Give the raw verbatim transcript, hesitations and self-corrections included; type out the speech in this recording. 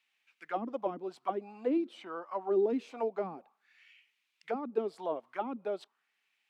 The God of the Bible is by nature a relational God. God does love. God does